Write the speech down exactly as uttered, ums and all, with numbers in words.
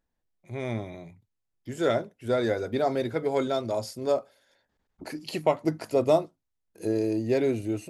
Hmm. Güzel, güzel yerler. Bir Amerika, bir Hollanda. Aslında k- iki farklı kıtadan e, yer özlüyorsun.